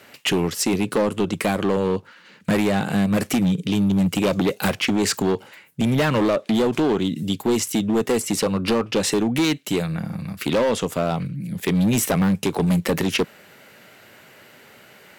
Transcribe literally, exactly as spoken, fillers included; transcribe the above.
Church, il ricordo di Carlo Maria Martini, l'indimenticabile arcivescovo di Milano. La, gli autori di questi due testi sono Giorgia Serughetti, una, una filosofa femminista ma anche commentatrice